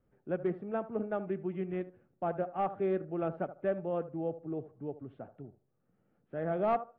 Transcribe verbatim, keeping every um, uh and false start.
lebih sembilan puluh enam ribu unit pada akhir bulan September dua ribu dua puluh satu. Saya harap